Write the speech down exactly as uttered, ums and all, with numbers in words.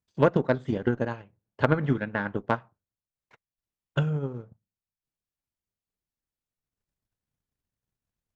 วัตถุกันเสียด้วยก็ได้ ทำให้มันอยู่นาน ๆ ถูกเปล่า? เออ